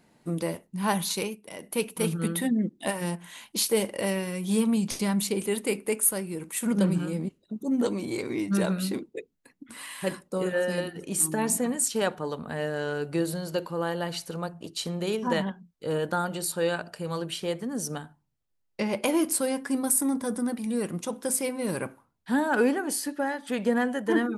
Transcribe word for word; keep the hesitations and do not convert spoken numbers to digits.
de her şey e, tek Hı tek hı. bütün e, işte e, yiyemeyeceğim şeyleri tek tek sayıyorum. Şunu Hı da mı hı. yiyemeyeceğim, bunu da mı Hı yiyemeyeceğim hı. şimdi? Hadi, Doğru e, söylüyorsun. isterseniz şey yapalım. E, gözünüzde kolaylaştırmak için değil de Ha. e, daha önce soya kıymalı bir şey yediniz mi? E, evet, soya kıymasının tadını biliyorum. Çok da seviyorum. Ha öyle mi? Süper. Çünkü genelde deneme